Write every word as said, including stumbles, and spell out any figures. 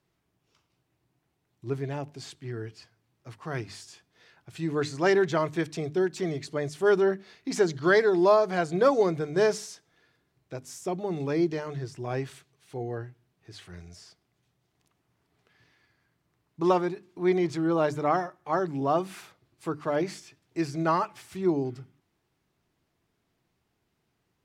living out the Spirit of Christ. A few verses later, John fifteen, thirteen, he explains further. He says, greater love has no one than this, that someone lay down his life for his friends. Beloved, we need to realize that our, our love for Christ is not fueled